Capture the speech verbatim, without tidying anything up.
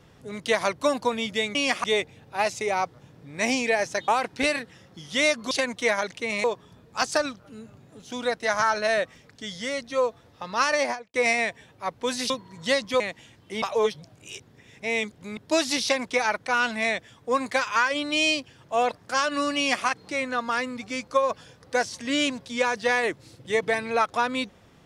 उनके हलकों को नहीं देंगे, ये ऐसे आप नहीं रह सकते। और फिर ये गुलशन के हलके हैं, तो असल सूरत हाल है कि ये जो हमारे हलके हैं अपोजिशन, ये जो पोजीशन के अरकान हैं, उनका आईनी और कानूनी हक के नुमाइंदगी को तस्लीम किया जाए। ये बैनुल अक़वामी